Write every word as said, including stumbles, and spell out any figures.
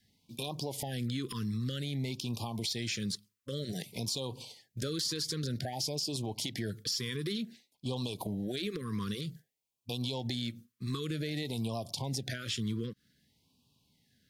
amplifying you on money-making conversations only. And so those systems and processes will keep your sanity. You'll make way more money, and you'll be motivated, and you'll have tons of passion. You won't